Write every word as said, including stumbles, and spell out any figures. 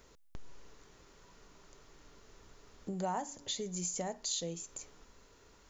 газ шестьдесят шесть